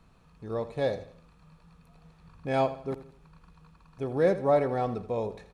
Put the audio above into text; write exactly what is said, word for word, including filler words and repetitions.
you're okay. Now, the, the red right around the boat